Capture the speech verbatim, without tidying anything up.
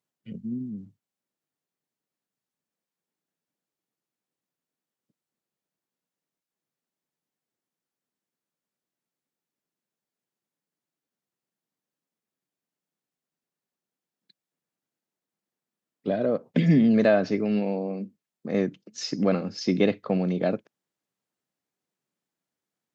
Ujú. Claro, mira, así como, eh, si bueno, si quieres comunicar